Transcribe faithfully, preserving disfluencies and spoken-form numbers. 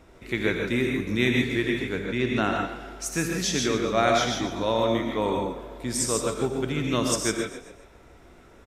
v dnevih velikega tedna ste slišali od vaših duhovnikov, ki so tako pridno skrbeli